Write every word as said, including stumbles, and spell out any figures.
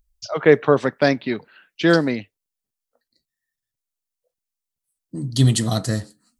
Okay, perfect. Thank you. Jeremy. Give me Javonte.